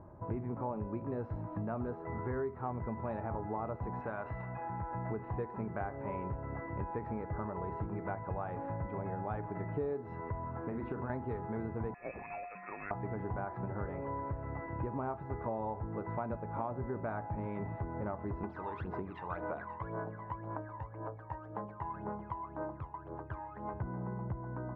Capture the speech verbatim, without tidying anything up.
maybe even calling weakness, numbness, very common complaint. I have a lot of success with fixing back pain and fixing it permanently so you can get back to life, enjoying your life with your kids, maybe it's your grandkids, maybe there's a vacation because your back's been hurting. Give my office a call. Let's find out the cause of your back pain and offer you some solutions so you can get your life back.